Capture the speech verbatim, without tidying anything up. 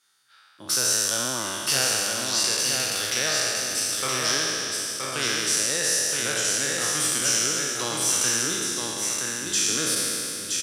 Donc ça c'est vraiment un cas vraiment très clair, c'est pas bouger, après il y a les S, là tu mets un peu ce que tu veux dans certaines limites, dans certaines limites tu peux mettre